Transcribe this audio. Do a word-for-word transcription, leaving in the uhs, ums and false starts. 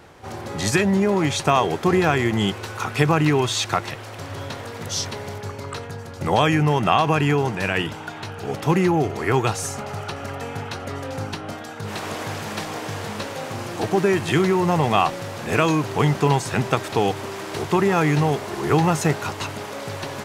事前に用意したおとりアユに掛け針を仕掛け、野アユの縄張りを狙いおとりを泳がす。ここで重要なのが狙うポイントの選択とおとりアユの泳がせ方。